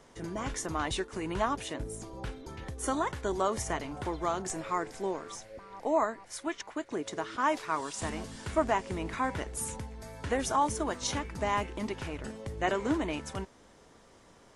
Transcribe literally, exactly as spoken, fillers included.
to maximize your cleaning options. Select the low setting for rugs and hard floors, or switch quickly to the high power setting for vacuuming carpets. There's also a check bag indicator that illuminates when